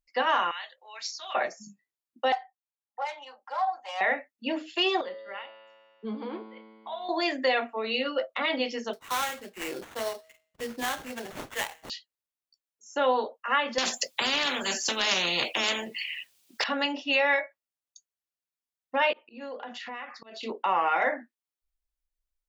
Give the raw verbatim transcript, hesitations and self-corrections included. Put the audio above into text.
God or source. But when you go there, you feel it, right? Mm-hmm. It's always there for you, and it is a part of you. So it's not even a stretch. So I just am this way. And coming here, right, you attract what you are.